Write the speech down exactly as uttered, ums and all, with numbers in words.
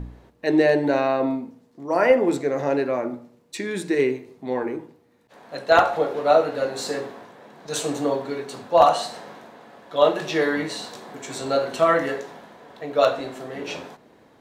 And then um, Ryan was going to hunt it on Tuesday morning. At that point, what I would have done is said, this one's no good, it's a bust. Gone to Jerry's, which was another target, and got the information.